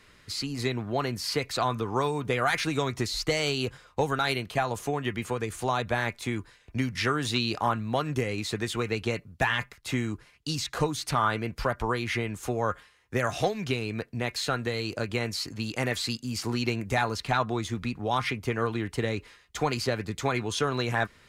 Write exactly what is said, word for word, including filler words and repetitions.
Season one and six on the road. They are actually going to stay overnight in California before they fly back to New Jersey on Monday. So this way they get back to East Coast time in preparation for their home game next Sunday against the N F C East leading Dallas Cowboys, who beat Washington earlier today, twenty-seven to twenty. We'll certainly have